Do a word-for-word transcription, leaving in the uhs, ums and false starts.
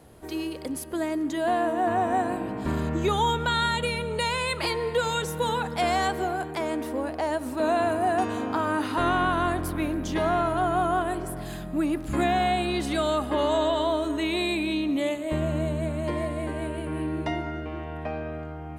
In splendor, your mighty name endures forever and forever. Our hearts rejoice, we praise your holy name.